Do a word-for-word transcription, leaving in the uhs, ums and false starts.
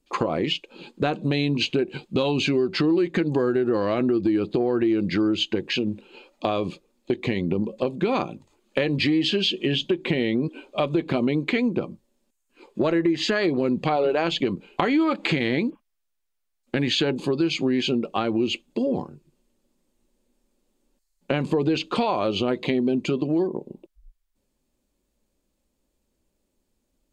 Christ, that means that those who are truly converted are under the authority and jurisdiction of the kingdom of God. And Jesus is the king of the coming kingdom. What did he say when Pilate asked him, "Are you a king?" And he said, "For this reason I was born. And for this cause I came into the world."